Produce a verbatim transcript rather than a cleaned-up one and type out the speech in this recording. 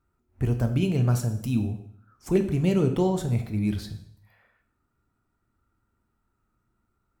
pero también el más antiguo, fue el primero de todos en escribirse.